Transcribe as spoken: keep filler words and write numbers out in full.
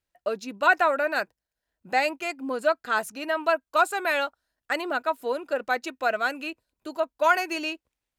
अजिबात आवडनात. बँकेक म्हजो खासगी नंबर कसो मेळ्ळो आनी म्हाका फोन करपाची परवानगी तुका कोणें दिली?